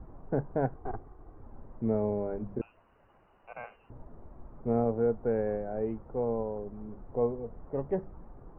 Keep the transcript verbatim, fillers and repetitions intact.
No manches. No, fíjate, ahí con, con creo que es